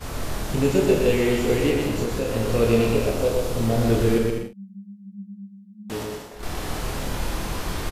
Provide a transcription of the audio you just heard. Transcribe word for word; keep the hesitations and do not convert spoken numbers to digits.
Indicated that there is already a concerted and coordinated effort among the various